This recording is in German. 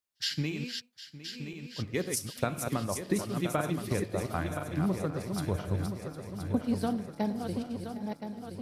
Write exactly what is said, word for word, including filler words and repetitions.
Schnee, Schnee. Und jetzt pflanzt man noch dicht wie bei dem Pferd ein. Du musst dir das vorstellen. Und die Sonne ganz dicht.